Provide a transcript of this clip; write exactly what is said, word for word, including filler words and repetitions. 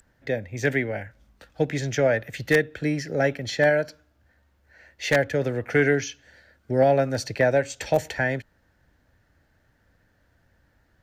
LinkedIn. He's everywhere. Hope you enjoyed. If you did, please like and share it. Share it to other recruiters. We're all in this together. It's tough times.